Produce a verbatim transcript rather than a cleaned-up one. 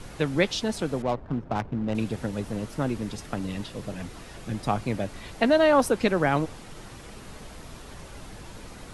the richness or the wealth comes back in many different ways, and it's not even just financial that I'm I'm talking about. And then I also kid around